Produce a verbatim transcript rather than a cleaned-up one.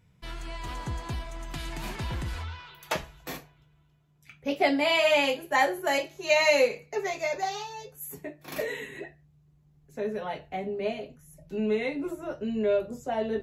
Pick a mix. That's so cute. Pick a mix. So is it like and mix? Mix? No, silent